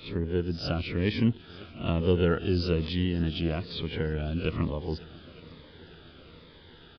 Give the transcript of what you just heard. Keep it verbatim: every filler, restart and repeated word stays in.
for vivid saturation, uh, though there is a G and a G X, which are uh, different levels.